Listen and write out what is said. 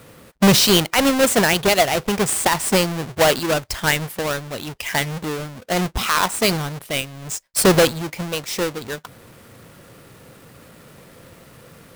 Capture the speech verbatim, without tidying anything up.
machine. I mean, listen, I get it. I think assessing what you have time for and what you can do and passing on things so that you can make sure that you're